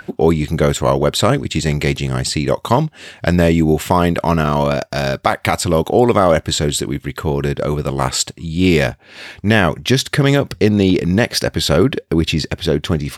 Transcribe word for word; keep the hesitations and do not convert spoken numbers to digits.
or you can go to our website, which is engaging I C dot com, and there you will find on our uh, back catalogue all of our episodes that we've recorded over the last year. Now, just coming up in the next episode, which is episode twenty-four,